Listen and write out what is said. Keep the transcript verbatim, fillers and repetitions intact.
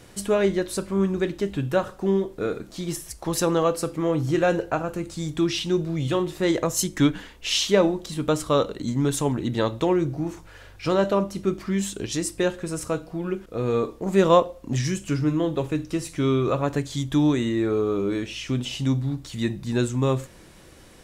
L'histoire, il y a tout simplement une nouvelle quête d'Archon euh, qui concernera tout simplement Yelan, Arataki, Ito, Shinobu, Yanfei ainsi que Xiao qui se passera, il me semble, eh bien, dans le gouffre. J'en attends un petit peu plus, j'espère que ça sera cool, euh, on verra. Juste je me demande en fait qu'est-ce que Arataki, Ito et euh, Shinobu qui viennent d'Inazuma